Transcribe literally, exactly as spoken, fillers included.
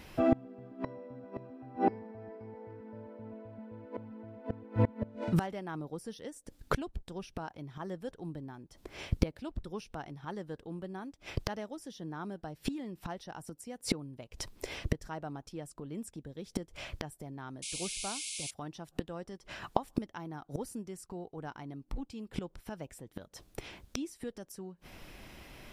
Weil der Name russisch ist, Klub Druschba in Halle wird umbenannt. Der Klub Druschba in Halle wird umbenannt, da der russische Name bei vielen falsche Assoziationen weckt. Betreiber Matthias Golinski berichtet, dass der Name Druschba, der Freundschaft bedeutet, oft mit einer Russendisco oder einem Putin-Club verwechselt wird. Dies führt dazu,